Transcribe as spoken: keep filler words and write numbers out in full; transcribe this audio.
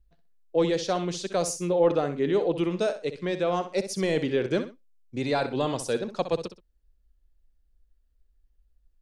o yaşanmışlık aslında oradan geliyor. O durumda ekmeye devam etmeyebilirdim. Bir yer bulamasaydım kapatıp